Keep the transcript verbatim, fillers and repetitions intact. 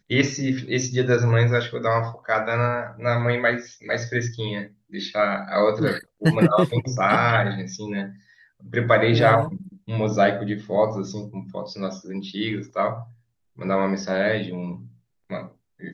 Esse, esse Dia das Mães, eu acho que vou dar uma focada na, na mãe mais, mais fresquinha. Deixar a outra, vou mandar uma mensagem, assim, né? Eu preparei já um, Aham. um mosaico de fotos, assim, com fotos nossas antigas e tal. Mandar uma mensagem, um, uma-